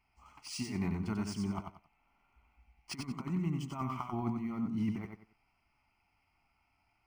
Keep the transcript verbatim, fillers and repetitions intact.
씨엔엔은 전했습니다. 지금까지 민주당 하원의원 이백